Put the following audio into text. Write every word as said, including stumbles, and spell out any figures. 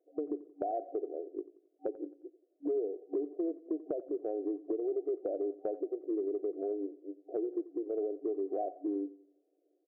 I think it's bad for the Rangers. Like, yeah, they should respect the Rangers, get a little bit better, try to compete a little bit more. You paid the two middle infielders last year.